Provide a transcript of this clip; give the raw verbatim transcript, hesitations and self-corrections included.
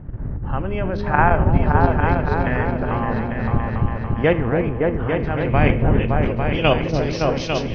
How many of us have these have things and um, yeah, you're right. Yeah, you're right. Having a bike, you know, you know, you know.